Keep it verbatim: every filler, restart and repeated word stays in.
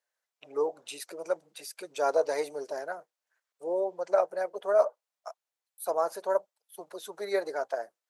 लोग जिसके मतलब जिसके ज़्यादा दहेज मिलता है ना, वो मतलब अपने आप को थोड़ा अ, समाज से थोड़ा सुप सुपीरियर दिखाता है।